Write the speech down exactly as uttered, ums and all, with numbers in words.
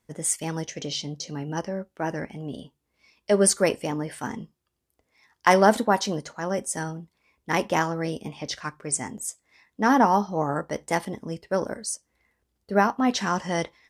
this family tradition to my mother, brother, and me. It was great family fun. I loved watching The Twilight Zone, Night Gallery, and Hitchcock Presents. Not all horror, but definitely thrillers. Throughout my childhood,